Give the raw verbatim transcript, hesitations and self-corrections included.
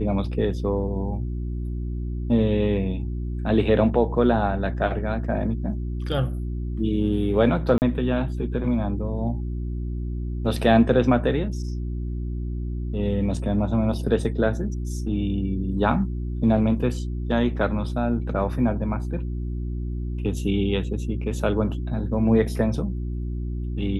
Digamos que eso eh, aligera un poco la, la carga académica. Claro. Y bueno, actualmente ya estoy terminando, nos quedan tres materias, eh, nos quedan más o menos trece clases y ya, finalmente es ya dedicarnos al trabajo final de máster, que sí, ese sí que es algo, algo muy extenso y